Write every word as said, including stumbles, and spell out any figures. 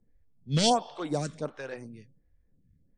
मौत को याद करते रहेंगे।